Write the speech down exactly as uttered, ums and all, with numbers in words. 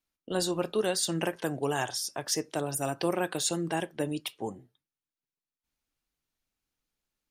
Les obertures són rectangulars, excepte les de la torre que són d'arc de mig punt.